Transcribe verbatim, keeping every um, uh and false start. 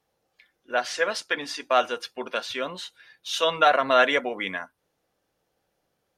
Les seves principals exportacions són de ramaderia bovina.